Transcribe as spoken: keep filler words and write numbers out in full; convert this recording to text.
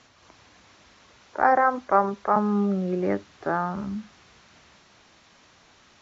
Парам-пам-пам, Нилетто.